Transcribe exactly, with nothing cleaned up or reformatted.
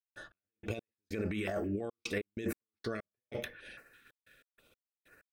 Penn is going to be at worst a mid-first round pick.